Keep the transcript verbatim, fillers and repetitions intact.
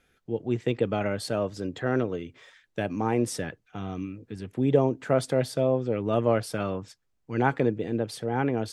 what we think about ourselves internally, that mindset. Um, because if we don't trust ourselves or love ourselves, we're not going to be, end up surrounding ourselves